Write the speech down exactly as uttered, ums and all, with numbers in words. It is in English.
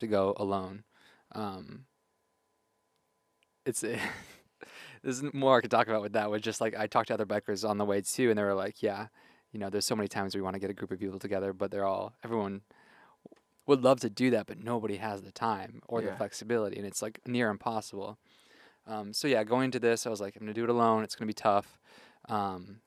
to go alone. Um, it's there's more I could talk about with that. With just like I talked to other bikers on the way too, and they were like, yeah, you know, there's so many times we want to get a group of people together, but they're all everyone would love to do that, but nobody has the time or yeah. the flexibility, and it's like near impossible. Um, so yeah, going into this, I was like, I'm gonna do it alone. It's gonna be tough. Um,